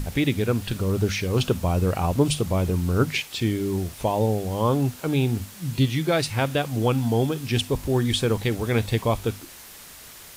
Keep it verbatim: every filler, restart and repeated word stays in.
happy to get them to go to their shows, to buy their albums, to buy their merch, to follow along. I mean, did you guys have that one moment just before you said, okay, we're going to take off the